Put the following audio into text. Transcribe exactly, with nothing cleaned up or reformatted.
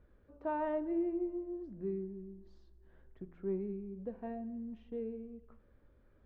Time is this to trade the handshake